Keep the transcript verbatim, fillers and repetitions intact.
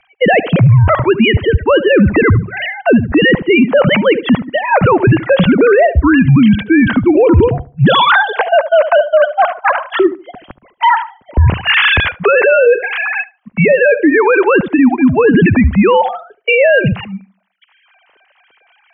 And I can't remember what the instance was. I was gonna, I was gonna say something like just have open discussion about it. Please, please, please, the water bottle. But, uh, yeah, I forget what it was, but it, it wasn't a big deal. And